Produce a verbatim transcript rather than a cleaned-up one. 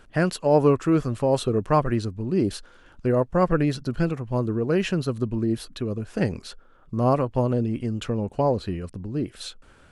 Hence, although truth and falsehood are properties of beliefs, they are properties dependent upon the relations of the beliefs to other things, not upon any internal quality of the beliefs.